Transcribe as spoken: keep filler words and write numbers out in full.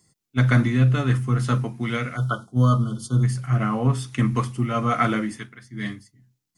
La candidata de Fuerza Popular atacó a Mercedes Araoz, quien postulaba a la vicepresidencia.